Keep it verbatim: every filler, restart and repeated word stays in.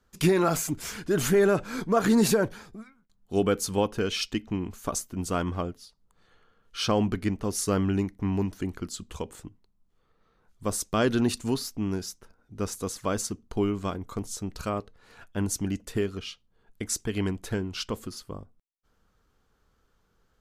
Gehen lassen. Den Fehler mach ich nicht ein. Roberts Worte ersticken fast in seinem Hals. Schaum beginnt aus seinem linken Mundwinkel zu tropfen. Was beide nicht wussten, ist, dass das weiße Pulver ein Konzentrat eines militärisch experimentellen Stoffes war.